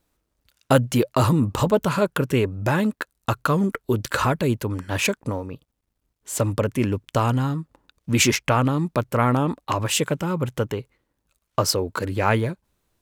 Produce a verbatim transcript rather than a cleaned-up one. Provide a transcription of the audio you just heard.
अद्य अहं भवतः कृते ब्याङ्क् अकौण्ट् उद्घाटयितुं न शक्नोमि। सम्प्रति लुप्तानां विशिष्टानां पत्राणाम् आवश्यकता वर्तते। असौकर्याय।